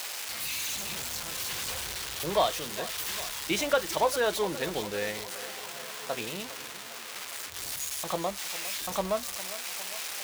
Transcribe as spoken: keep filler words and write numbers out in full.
뭔가 아쉬운데? 리신까지 잡았어야 좀 되는 건데. 답이 한 칸만? 한 칸만?